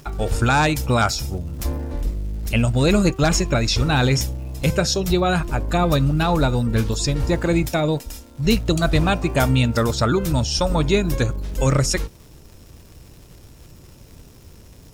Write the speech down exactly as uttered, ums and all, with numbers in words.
Offline Classroom. En los modelos de clases tradicionales, estas son llevadas a cabo en un aula donde el docente acreditado dicta una temática mientras los alumnos son oyentes o receptores